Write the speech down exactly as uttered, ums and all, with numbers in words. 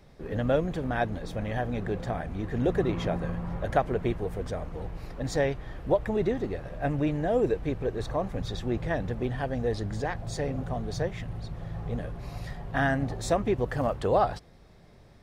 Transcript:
In a moment of madness, when you're having a good time, you can look at each other, a couple of people, for example, and say, what can we do together? And we know that people at this conference this weekend have been having those exact same conversations, you know. And some people come up to us